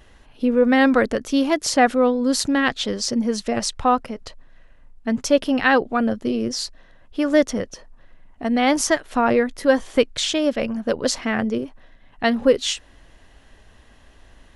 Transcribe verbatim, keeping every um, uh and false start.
He remembered that he had several loose matches in his vest pocket, and taking out one of these, he lit it, and then set fire to a thick shaving that was handy, and which